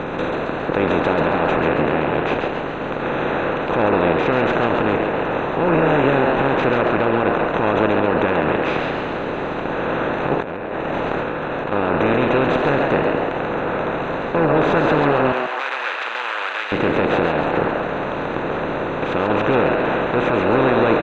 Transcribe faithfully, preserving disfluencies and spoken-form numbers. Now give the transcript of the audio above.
Daisy died in the house from getting damaged. Call to the insurance company. Oh yeah, yeah, patch it up. We don't want to cause any more damage. Okay. Uh, do you need to inspect it? Oh, we'll send someone along right away tomorrow and then you can fix it after. Sounds good. This was really late.